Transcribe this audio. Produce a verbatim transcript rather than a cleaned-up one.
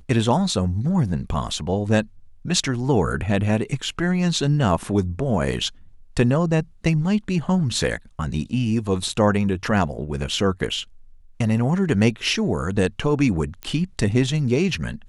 It is also more than possible that Mister Lord had had experience enough with boys to know that they might be homesick on the eve of starting to travel with a circus, and in order to make sure that Toby would keep to his engagement,